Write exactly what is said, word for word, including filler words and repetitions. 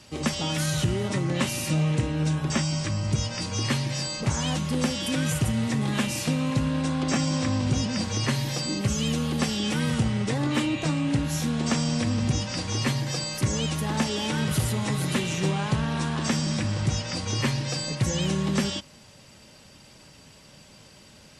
Et pas sur le sol. Pas de destination, ni même d'intention. Totale absence de joie. De